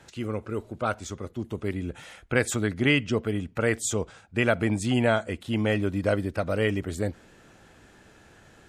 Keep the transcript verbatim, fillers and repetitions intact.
Scrivono preoccupati soprattutto per il prezzo del greggio, per il prezzo della benzina, e chi meglio di Davide Tabarelli, presidente